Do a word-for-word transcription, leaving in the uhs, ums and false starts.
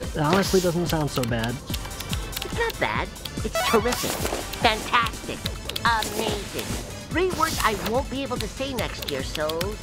It honestly doesn't sound so bad. It's not bad. It's terrific. Fantastic. Amazing. Three words I won't be able to say next year, so